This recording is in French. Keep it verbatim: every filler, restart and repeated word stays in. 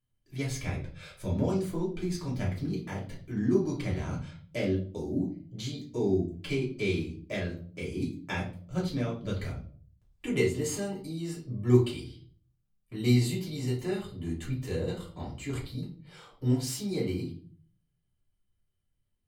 via Skype. For more info, please contact me at logokala, L O G O K A L A, at hotmail dot com. Today's lesson is bloqué. Les utilisateurs de Twitter en Turquie ont signalé